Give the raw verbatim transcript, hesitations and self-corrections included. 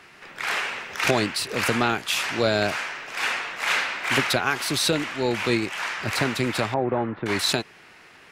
point of the match where Viktor Axelsen will be attempting to hold on to his center.